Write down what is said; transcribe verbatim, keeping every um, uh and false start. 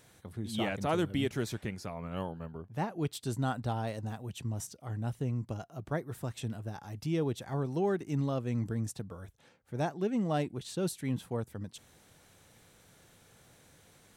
of who's yeah, it's either them. Beatrice or King Solomon. I don't remember. That which does not die and that which must are nothing but a bright reflection of that idea which our Lord in loving brings to birth. For that living light which so streams forth from its